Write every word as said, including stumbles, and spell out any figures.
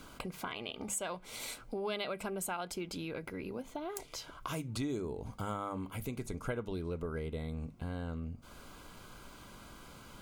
confining. So when it would come to solitude, do you agree with that? I do. Um, I think it's incredibly liberating. Um,